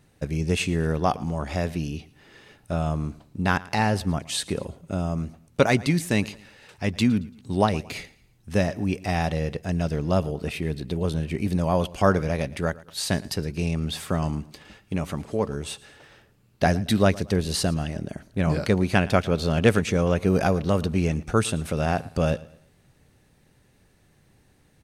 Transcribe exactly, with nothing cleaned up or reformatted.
heavy. This year, a lot more heavy, um, not as much skill. Um, but I do think, I do like that we added another level this year. That there wasn't, a, even though I was part of it, I got direct sent to the games from, you know, from quarters. I do like that there's a semi in there. You know, yeah. we kind of talked about this on a different show. Like, it, I would love to be in person for that, but